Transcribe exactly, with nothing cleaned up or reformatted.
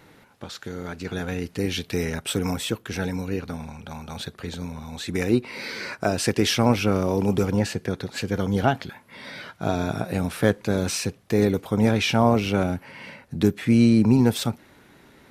Parce que, à dire la vérité, j'étais absolument sûr que j'allais mourir dans, dans, dans cette prison en Sibérie. Euh, cet échange euh, au nous dernier, c'était, c'était un miracle. Euh, et en fait, euh, c'était le premier échange euh, depuis mille neuf cent